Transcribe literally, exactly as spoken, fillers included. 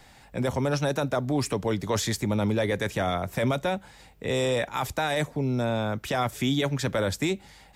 ενδεχομένως να ήταν ταμπού στο πολιτικό σύστημα να μιλάει για τέτοια θέματα. Ε, αυτά έχουν πια φύγει, έχουν ξεπεραστεί.